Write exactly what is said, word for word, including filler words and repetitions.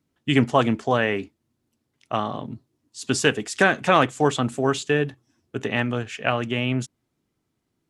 you can plug and play um, specifics, kind of, kind of like Force on Force did with the Ambush Alley games.